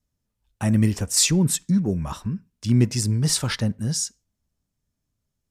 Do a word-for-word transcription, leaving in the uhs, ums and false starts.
eine Meditationsübung machen, die mit diesem Missverständnis